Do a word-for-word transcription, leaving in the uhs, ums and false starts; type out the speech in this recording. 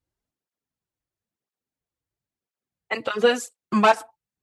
Entonces, vas